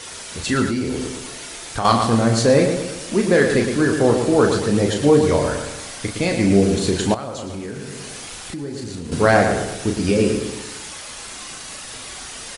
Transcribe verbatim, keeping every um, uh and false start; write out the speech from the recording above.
It's your deal. Thompson, I say, we'd better take three or four cords at the next wood yard. It can't be more than six miles from here. Two aces in the bragger with the eight.